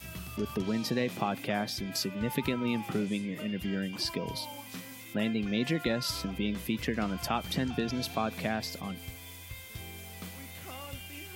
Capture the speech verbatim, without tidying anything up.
with the Win Today podcast and significantly improving your interviewing skills, landing major guests and being featured on a top ten business podcast on